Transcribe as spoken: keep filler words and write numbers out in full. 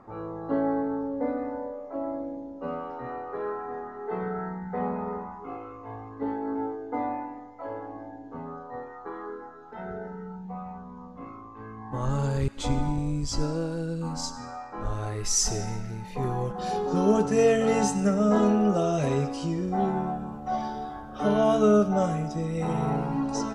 My Jesus, my Savior, Lord, there is none like you. All of my days